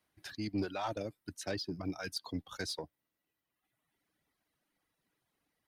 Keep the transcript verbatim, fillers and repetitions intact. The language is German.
getriebene Lader bezeichnet man als Kompressor.